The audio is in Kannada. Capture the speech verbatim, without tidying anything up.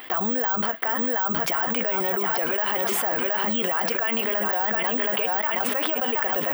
ತಮ್ ಲಾಭಕ್ಕ ಲಾಭ ಜಾತಿಗಳ ನಡು ಜಗಳ ಹಚ್ಚಿಸ ಈ ರಾಜಕಾರಣಿಗಳಂದ್ರ ನಂಗೆ ಕೆಟ್ಟ ಅಸಹ್ಯ ಬರ್ಲಿಕ್ಕತ್ತದ.